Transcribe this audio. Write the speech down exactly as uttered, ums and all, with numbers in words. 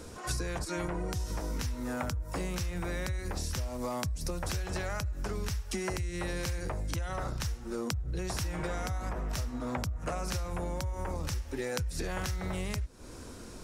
В сердце у меня и не верь словам, что твердят другие. Я люблю лишь тебя одну, разговор, бред, все они